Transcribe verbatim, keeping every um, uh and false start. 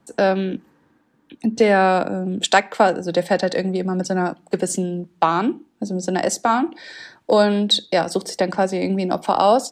ähm, der ähm, steigt quasi, also der fährt halt irgendwie immer mit so einer gewissen Bahn, also mit so einer S-Bahn und ja, sucht sich dann quasi irgendwie ein Opfer aus.